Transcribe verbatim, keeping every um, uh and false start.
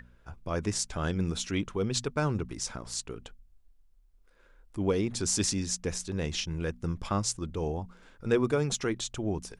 by this time in the street where Mister Bounderby's house stood. The way to Cissy's destination led them past the door, and they were going straight towards it.